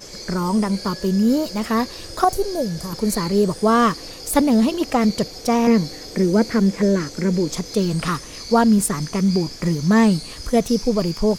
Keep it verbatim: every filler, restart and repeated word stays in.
ร้องดังต่อไปนี้นะคะข้อที่หนึ่งค่ะคุณสารีบอกว่าเสนอให้มีการจดแจ้งหรือว่าทำฉลากระบุชัดเจนค่ะว่ามีสารกันบูดหรือไม่เพื่อที่ผู้บริโภค